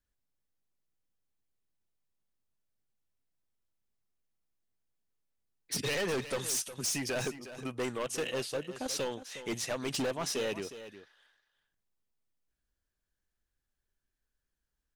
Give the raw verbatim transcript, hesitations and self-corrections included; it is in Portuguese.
Sério? Então, se já tudo bem, nossa, é só educação. Eles realmente levam a sério.